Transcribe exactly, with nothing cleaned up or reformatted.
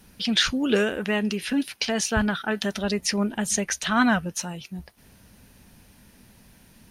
In der Schule werden die Fünftklässler nach alter Tradition als Sextaner bezeichnet.